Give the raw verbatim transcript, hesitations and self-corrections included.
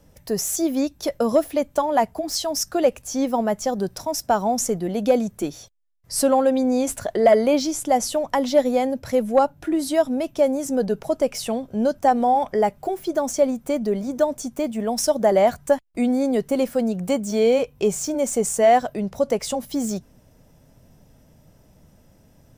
civique reflétant la conscience collective en matière de transparence et de légalité. Selon le ministre, la législation algérienne prévoit plusieurs mécanismes de protection, notamment la confidentialité de l'identité du lanceur d'alerte, une ligne téléphonique dédiée et, si nécessaire, une protection physique.